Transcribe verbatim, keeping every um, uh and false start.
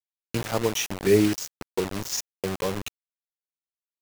این همان شیوه‌ای است که پلیس هنگامی